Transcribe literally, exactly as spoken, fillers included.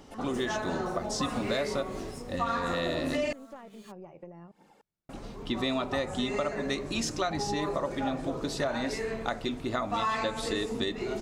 Nos gestor participam dessa, é, que venham até aqui para poder esclarecer para a opinião pública cearense aquilo que realmente deve ser feito